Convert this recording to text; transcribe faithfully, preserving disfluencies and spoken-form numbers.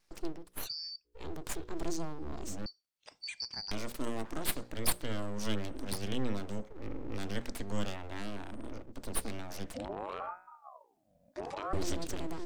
образовывалось. А же в твоем вопросе, в принципе, уже нет разделения на, двух, на две категории, да, потенциального жителя. Жители, да.